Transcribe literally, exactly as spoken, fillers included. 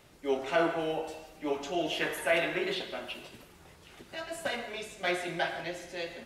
your cohort, your tall ship sailing leadership functions. Now, this may seem mechanistic and